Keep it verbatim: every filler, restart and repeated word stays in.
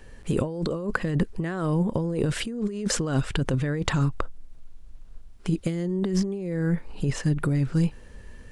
The old oak had now only a few leaves left at the very top. "The end is near," he said gravely.